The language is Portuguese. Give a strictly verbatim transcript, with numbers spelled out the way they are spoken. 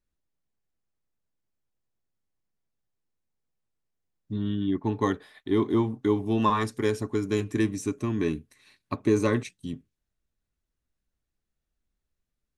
Sim, eu concordo. Eu, eu, eu vou mais para essa coisa da entrevista também. Apesar de que